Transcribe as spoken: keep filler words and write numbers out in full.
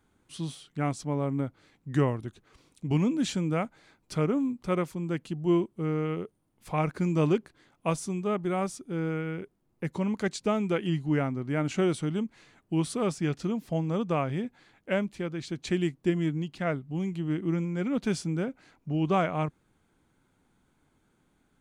olumsuz yansımalarını gördük. Bunun dışında tarım tarafındaki bu e, farkındalık aslında biraz e, ekonomik açıdan da ilgi uyandırdı. Yani şöyle söyleyeyim, uluslararası yatırım fonları dahi emtiada işte çelik, demir, nikel bunun gibi ürünlerin ötesinde buğday, arpa